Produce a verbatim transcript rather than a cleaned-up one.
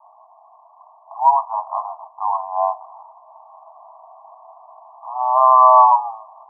What was that other story at? Um...